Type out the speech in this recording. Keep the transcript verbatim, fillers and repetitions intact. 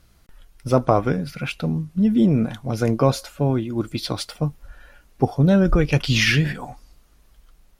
"Zabawy, zresztą niewinne, łazęgostwo i urwisostwo pochłonęły go jak jakiś żywioł."